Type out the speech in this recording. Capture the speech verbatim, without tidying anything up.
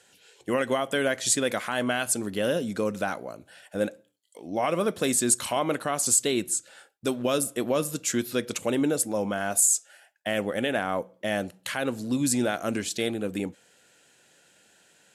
You want to go out there to actually see like a high mass and regalia, you go to that one. And then a lot of other places common across the states that was, it was the truth, like the twenty minutes low mass, and we're in and out and kind of losing that understanding of the